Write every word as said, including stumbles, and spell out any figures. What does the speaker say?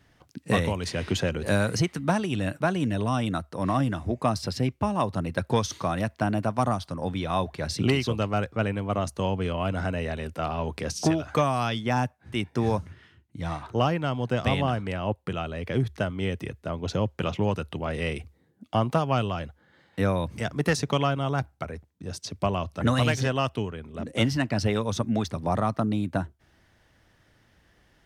pakollisia kyselyitä. Sitten väline, välinelainat on aina hukassa. Se ei palauta niitä koskaan. Jättää näitä varaston ovia auki. Liikuntavälinen varasto-ovi on aina hänen jäljiltään auki. Kuka jätti tuo? Ja lainaa muuten pena. Avaimia oppilaille, eikä yhtään mieti, että onko se oppilas luotettu vai ei. Antaa vain laina. Joo. Ja miten se, kun lainaa läppärit ja sitten se palauttaa? No niin, paneeko se, se laturin läppärit? Ensinnäkään se ei osaa muista varata niitä.